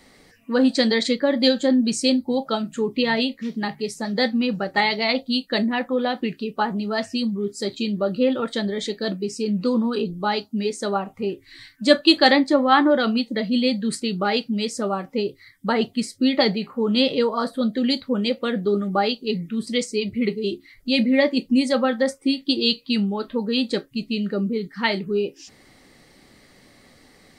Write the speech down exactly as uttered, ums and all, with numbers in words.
वहीं चंद्रशेखर देवचंद बिसेन को कम चोटें आई। घटना के संदर्भ में बताया गया है कि कन्हाटोला पिड़केपार निवासी मृत सचिन बघेल और चंद्रशेखर बिसेन दोनों एक बाइक में सवार थे, जबकि करण चौहान और अमित रहीले दूसरी बाइक में सवार थे। बाइक की स्पीड अधिक होने एवं असंतुलित होने पर दोनों बाइक एक दूसरे से भिड़ गई। ये भिड़ंत इतनी जबरदस्त थी कि एक की मौत हो गई, जबकि तीन गंभीर घायल हुए।